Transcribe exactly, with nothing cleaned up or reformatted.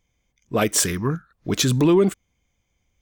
lightsaber, which is blue and